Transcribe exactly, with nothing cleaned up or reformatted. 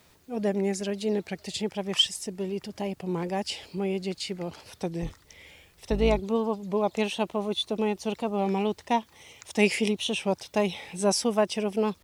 ode mnie z rodziny. Praktycznie prawie wszyscy byli tutaj pomagać. Moje dzieci, bo wtedy, wtedy jak było, była pierwsza powódź, to moja córka była malutka. W tej chwili przyszła tutaj zasuwać równo